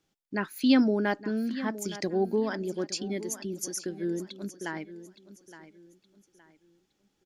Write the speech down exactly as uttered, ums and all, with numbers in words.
Nach vier Monaten hat sich Drogo an die Routine des Dienstes gewöhnt und bleibt.